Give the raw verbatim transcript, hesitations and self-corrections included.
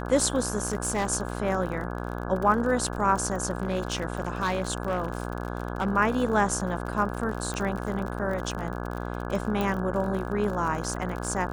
This was the success of failure, a wondrous process of nature for the highest growth, a mighty lesson of comfort, strength, and encouragement, if man would only realize and accept